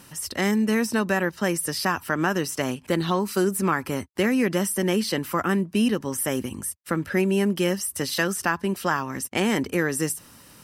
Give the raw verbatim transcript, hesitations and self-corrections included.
And there's no better place to shop for Mother's Day than Whole Foods Market. They're your destination for unbeatable savings, from premium gifts to show-stopping flowers and irresistible.